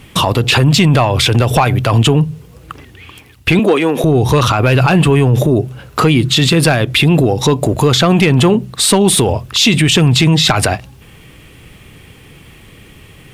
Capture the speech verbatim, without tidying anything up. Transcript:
好的沉浸到神的话语当中。苹果用户和海外的安卓用户可以直接在苹果和谷歌商店中搜索戏剧圣经下载。